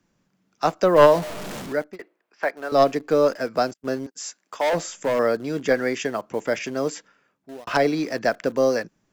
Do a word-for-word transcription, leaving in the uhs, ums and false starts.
After all, rapid technological advancements calls for a new generation of professionals who are highly adaptable and